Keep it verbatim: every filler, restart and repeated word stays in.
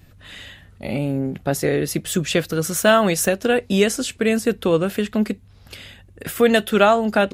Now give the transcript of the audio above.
em, para ser tipo, subchefe de recepção, etcétera. E essa experiência toda fez com que foi natural um bocado